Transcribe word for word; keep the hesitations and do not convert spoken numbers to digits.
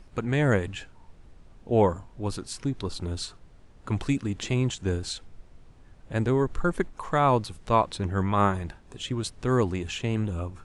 But marriage, or was it sleeplessness, completely changed this, and there were perfect crowds of thoughts in her mind that she was thoroughly ashamed of.